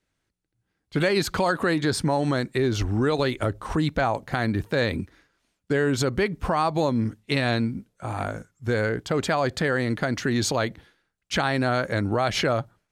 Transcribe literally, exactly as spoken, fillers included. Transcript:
Today's Clarkrageous moment is really a creep out kind of thing. There's a big problem in uh, the totalitarian countries like China and Russia